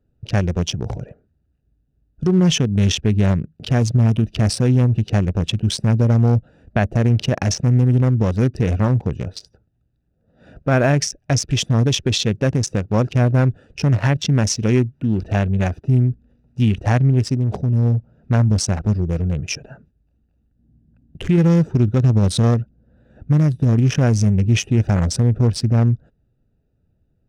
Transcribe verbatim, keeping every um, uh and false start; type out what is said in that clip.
کله پاچه بخوریم. روم نشد بهش بگم که از معدود کسایی هم که کله پاچه دوست ندارم و بدتر این که اصلا نمیدونم بازار تهران کجاست. برعکس از پیشنهادش به شدت استقبال کردم، چون هرچی مسیرهای دورتر میرفتیم دیرتر میرسیدیم خونه و من با صحبا روبرو نمیشدم. توی راه فرودگاه تا بازار من از داریوش و از زندگیش توی فرانسه میپرسیدم